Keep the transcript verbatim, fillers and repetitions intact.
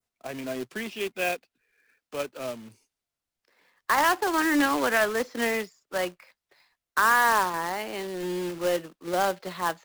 I mean, I appreciate that, but um, I also want to know what our listeners like. I would love to have